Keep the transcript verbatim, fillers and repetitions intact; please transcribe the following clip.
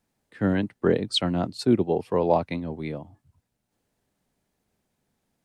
Current brakes are not suitable for locking a wheel.